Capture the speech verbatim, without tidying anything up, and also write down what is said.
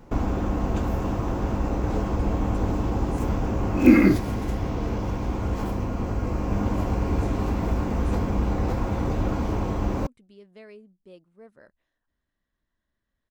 To be a very big river.